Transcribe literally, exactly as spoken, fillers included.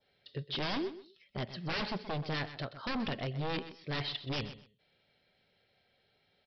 of June. That's writercentre dot com dot a u slash win.